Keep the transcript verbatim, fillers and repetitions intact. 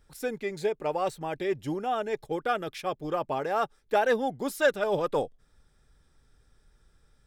Boxing કિંગ્સે પ્રવાસ માટે જૂના અને ખોટા નકશા પૂરા પાડ્યા ત્યારે હું ગુસ્સે થયો હતો.